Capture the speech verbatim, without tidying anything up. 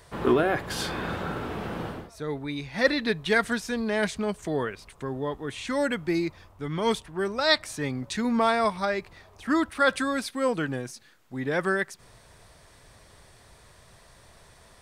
Relax. So we headed to Jefferson National Forest for what was sure to be the most relaxing two-mile hike through treacherous wilderness we'd ever experienced.